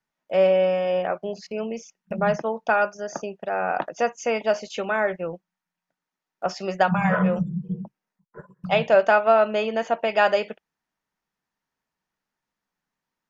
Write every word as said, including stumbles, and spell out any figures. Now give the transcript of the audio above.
É, alguns filmes mais voltados assim pra. Já, você já assistiu Marvel? Os filmes da Marvel? É, então, eu tava meio nessa pegada aí, porque